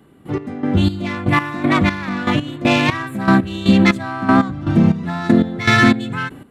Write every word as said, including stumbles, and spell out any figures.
嫌がらないで遊びましょう。